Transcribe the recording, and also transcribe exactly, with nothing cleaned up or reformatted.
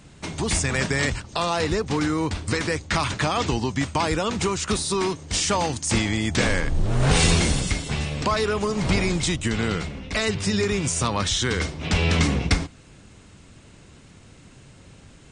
Bu senede aile boyu ve de kahkaha dolu bir bayram coşkusu Show T V'de. Bayramın birinci günü, Eltilerin Savaşı.